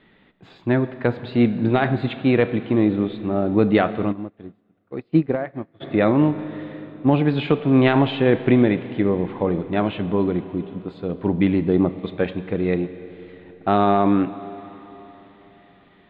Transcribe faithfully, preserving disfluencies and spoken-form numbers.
С него така сме си, знаехме всички реплики на Изус, на Гладиатора, на Матрицата. Кой си играехме постоянно, но може би защото нямаше примери такива в Холивуд, нямаше българи, които да са пробили, да имат успешни кариери. А,